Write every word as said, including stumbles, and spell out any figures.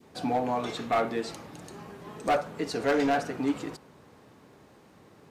Small knowledge about this, but it's a very nice technique. It's